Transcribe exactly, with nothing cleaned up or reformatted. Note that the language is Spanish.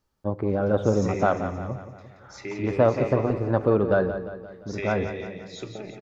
¿no? Que habla sobre Sí, matarla, ¿no? Sí, sí, esa, esa fue- esa escena fue brutal, brutal. sí, súper.